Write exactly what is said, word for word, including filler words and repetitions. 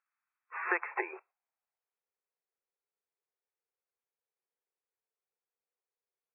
sixty.